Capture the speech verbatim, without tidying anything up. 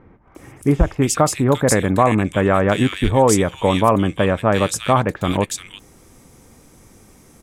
Lisäksi kaksi Jokereiden valmentajaa ja yksi H I F K:n valmentaja saivat kahdeksan ottelua.